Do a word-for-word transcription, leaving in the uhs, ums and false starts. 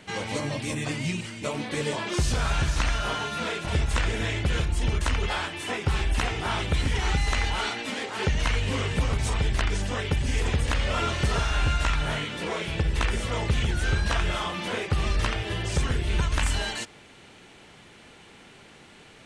But you don't get it if you don't feel it. I'ma make it. It ain't nothing to it, to it. I take it. I get it. I flip it. Put a put a turn it to the straight. Get it. I'm blind. I ain't waiting. It's no get to the money I'm making.